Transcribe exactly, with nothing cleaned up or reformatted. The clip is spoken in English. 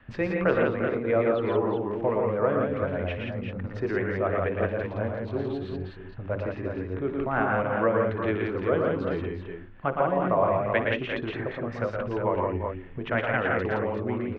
Seeing presently that the others were all following their own inclinations, and considering that I had been left to my own resources, and that it is a good plan when I'm rowing to do as the Romans do, I by and by ventured to help myself to a volume, which I carried towards me.